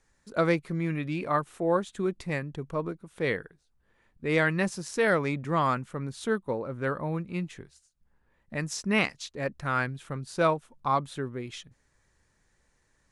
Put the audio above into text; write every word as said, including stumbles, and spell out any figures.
of a community are forced to attend to public affairs, they are necessarily drawn from the circle of their own interests, and snatched at times from self-observation.